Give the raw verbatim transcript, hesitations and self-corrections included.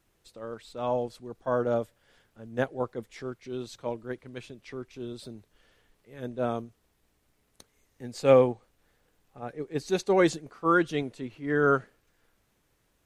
ourselves. We're part of a network of churches called Great Commission Churches, and and um, and so uh, it, it's just always encouraging to hear